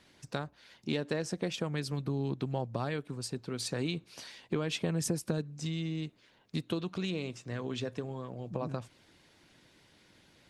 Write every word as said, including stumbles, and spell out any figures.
Tá? E até essa questão mesmo do, do mobile que você trouxe aí, eu acho que é a necessidade de, de todo cliente, né? Hoje já tem uma, uma plataforma